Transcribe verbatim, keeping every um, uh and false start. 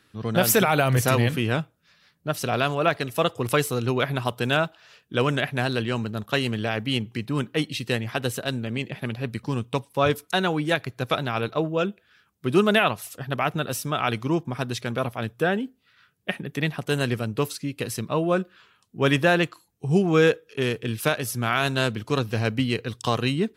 نفس العلامة تساوي فيها نفس العلامة، ولكن الفرق والفيصل اللي هو إحنا حطيناه لو إنه إحنا هلا اليوم بدنا نقيم اللاعبين بدون أي إشي تاني، حدا سألنا مين إحنا بنحب يكونوا التوب فايف، أنا وياك اتفقنا على الأول بدون ما نعرف، إحنا بعتنا الأسماء على الجروب ما حدش كان بيعرف عن التاني، إحنا التنين حطينا ليفاندوفسكي كاسم أول، ولذلك هو الفائز معانا بالكرة الذهبية القارية.